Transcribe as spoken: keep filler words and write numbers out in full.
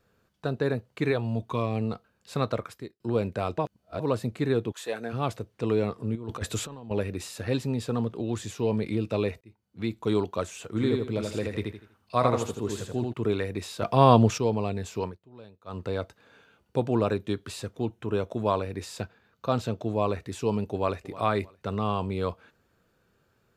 Tämän teidän kirjan mukaan sanatarkasti luen täältä. Apulaisen kirjoituksia ja hänen haastatteluja on julkaistu sanomalehdissä Helsingin Sanomat, Uusi Suomi, Iltalehti, viikkojulkaisussa Ylioppilaslehti, arvostetuissa kulttuurilehdissä Aamu, Suomalainen Suomi, Tulenkantajat, populaarityyppisissä kulttuuri- ja kuvalehdissä, Kansankuvalehti, Suomen Kuvalehti, Aitta, Naamio.